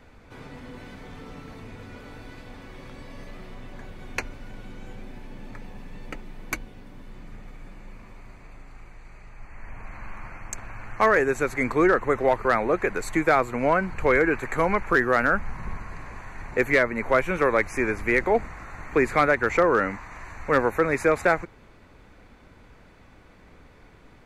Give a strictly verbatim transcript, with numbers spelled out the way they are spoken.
Alright, this does conclude our quick walk around look at this two thousand one Toyota Tacoma Pre-Runner. If you have any questions or would like to see this vehicle, please contact our showroom. One of our friendly sales staff